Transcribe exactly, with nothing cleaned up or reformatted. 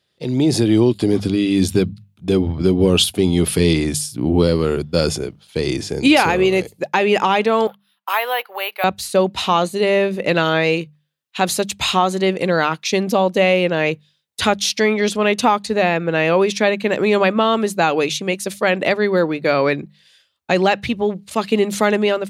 And misery ultimately is the the the worst thing you face, whoever does it face. And yeah, so, I mean, it's. I mean, I don't. I like wake up so positive, and I have such positive interactions all day, and I touch strangers when I talk to them, and I always try to connect. You know, my mom is that way. She makes a friend everywhere we go, and I let people fucking in front of me on the